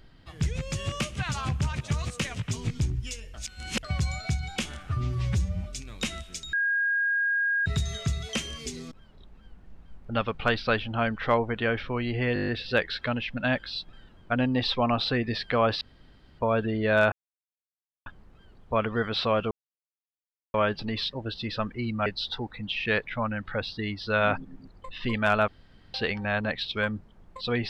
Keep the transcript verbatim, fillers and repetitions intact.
Another PlayStation Home troll video for you here. This is X Gunishment X, and in this one I see this guy by the uh, by the riverside, and he's obviously some emails talking shit, trying to impress these uh, female sitting there next to him. So he